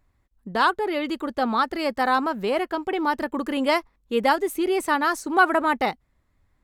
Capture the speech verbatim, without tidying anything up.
Doctor எழுதி குடுத்த மாத்திரைய தராம வேற கம்பெனி மாத்திரை குடுக்குறீங்க, ஏதாவது சீரியஸ் ஆனா சும்மா விட மாட்டேன்.